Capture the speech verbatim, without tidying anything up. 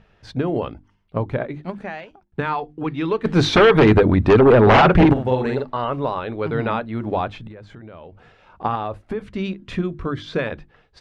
This new one, okay? Okay. Now, when you look at the survey that we did, we had a lot of people voting online, whether mm-hmm. or not you'd watch it, yes or no. Uh, fifty-two percent